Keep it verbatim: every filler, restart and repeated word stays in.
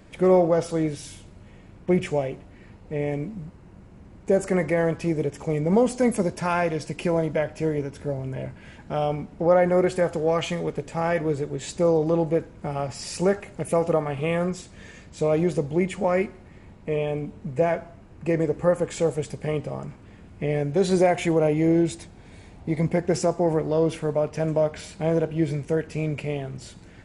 It's good old Wesley's bleach white, and that's going to guarantee that it's clean. The most thing for the Tide is to kill any bacteria that's growing there. Um, what I noticed after washing it with the Tide was it was still a little bit uh, slick. I felt it on my hands. So I used a bleach white, and that gave me the perfect surface to paint on. And this is actually what I used. You can pick this up over at Lowe's for about ten bucks. I ended up using thirteen cans.